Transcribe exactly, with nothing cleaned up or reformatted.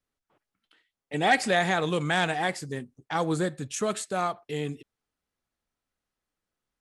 And actually, I had a little minor accident. I was at the truck stop and